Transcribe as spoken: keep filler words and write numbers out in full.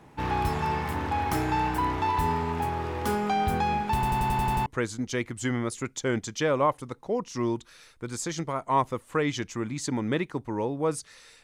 President Jacob Zuma must return to jail after the court ruled the decision by Arthur Fraser to release him on medical parole was